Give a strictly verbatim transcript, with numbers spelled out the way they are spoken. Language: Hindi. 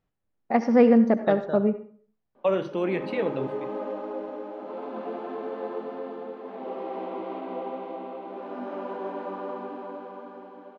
ऐसा सही कंसेप्ट है उसका अच्छा। भी। और स्टोरी अच्छी है मतलब उसकी?